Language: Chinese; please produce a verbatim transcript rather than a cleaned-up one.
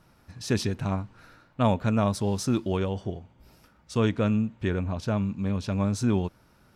谢谢他让我看到说是我有火，所以跟别人好像没有相关，是我